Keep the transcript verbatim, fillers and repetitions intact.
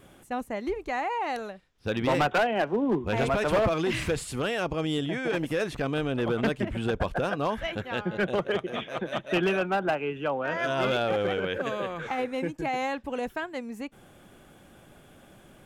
Salut, Michael! Salut bien. Bon matin à vous. Ouais, j'espère que tu vas parler du Festivin en premier lieu. Michael, c'est quand même un événement qui est plus important, non? C'est l'événement de la région, hein? Ah, oui, oui, oui. oui. Hey, mais Michael, pour le fan de musique